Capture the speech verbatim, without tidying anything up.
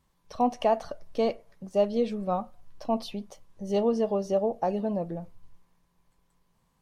trente-quatre quai Xavier Jouvin, trente-huit, zéro zéro zéro à Grenoble